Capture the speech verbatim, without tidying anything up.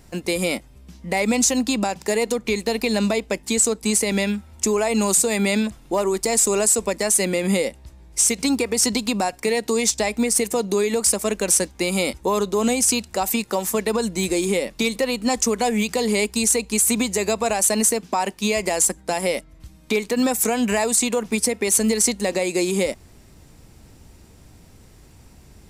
बनते हैं। डायमेंशन की बात करें तो टिल्टर की लंबाई पच्चीस सौ तीस एम एम, चौड़ाई नौ सौ एम एम और ऊंचाई सोलह सौ पचास एम एम है। सीटिंग कैपेसिटी की बात करें तो इस ट्रैक में सिर्फ दो ही लोग सफर कर सकते हैं और दोनों ही सीट काफी कंफर्टेबल दी गई है। टिल्टर इतना छोटा व्हीकल है कि इसे किसी भी जगह पर आसानी से पार्क किया जा सकता है। टिल्टर में फ्रंट ड्राइव सीट और पीछे पैसेंजर सीट लगाई गई है।